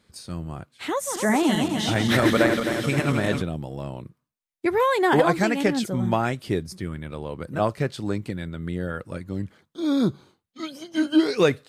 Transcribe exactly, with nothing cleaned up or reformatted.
so much. How strange. I know, but I can't imagine I'm alone. You're probably not. Well, I, I kind of catch alone. my kids doing it a little bit. And I'll catch Lincoln in the mirror, like going, like